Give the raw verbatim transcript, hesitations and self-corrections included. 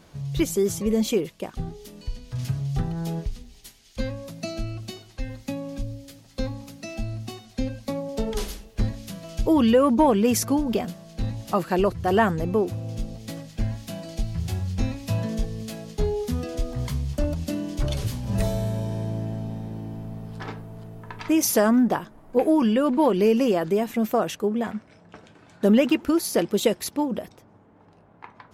precis vid en kyrka. Olle och Bolle i skogen av Charlotta Lannebo. Det är söndag och Olle och Bolle är lediga från förskolan. De lägger pussel på köksbordet.